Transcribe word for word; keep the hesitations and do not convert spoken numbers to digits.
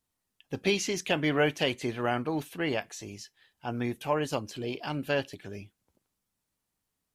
The pieces can be rotated around all three axes and moved horizontally and vertically.